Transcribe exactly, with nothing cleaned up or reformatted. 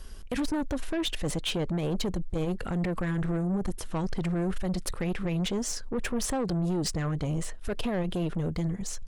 It was not the first visit she had made to the big underground room with its vaulted roof and its great ranges, which were seldom used nowadays, for Kara gave no dinners.